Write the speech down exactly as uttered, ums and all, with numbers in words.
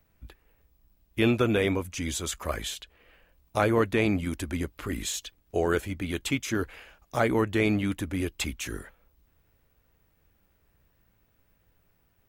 In the name of Jesus Christ, I ordain you to be a priest, or if he be a teacher, I ordain you to be a teacher.